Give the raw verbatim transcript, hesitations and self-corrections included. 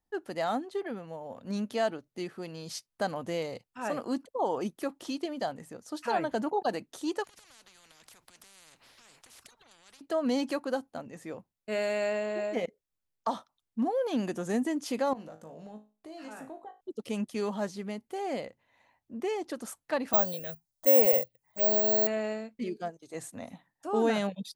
グループでアンジュルムも人気あるっていう風に知ったので、そのはい。歌を一曲聴いてみたんですよ。そしたらはい。なんかどこかで聞いたことあるような曲で、でしかも割と名曲だったんですよ。えで、あ、モーニングと全然違うんだと思って、ー、で、はい。そこからちょっと研究を始めて、で、ちょっとすっかりファンになって、えー、っていう感じですね。そうなん応援をし